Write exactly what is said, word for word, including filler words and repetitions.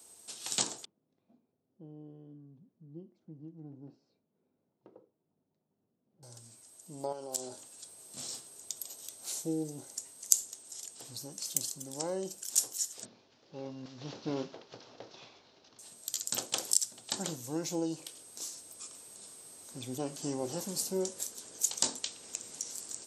And next we get rid of this um, mylar form, because that's just in the way. And we just do it pretty brutally, because we don't care what happens to it.